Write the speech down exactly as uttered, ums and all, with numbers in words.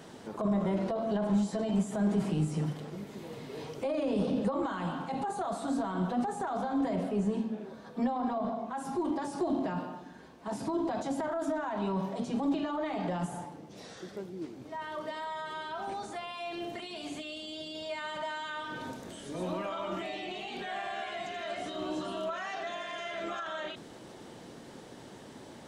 come detto, la processione di Sant'Efisio. E ormai è passato su santo, è passato Sant'Efisi? No, no, ascolta, ascolta, ascolta, c'è San Rosario e ci punti la unedas. Lauda sempre siada, solo venite Gesù.